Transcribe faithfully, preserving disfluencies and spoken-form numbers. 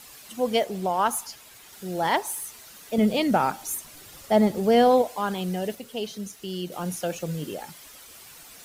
will get lost less in an inbox than it will on a notifications feed on social media.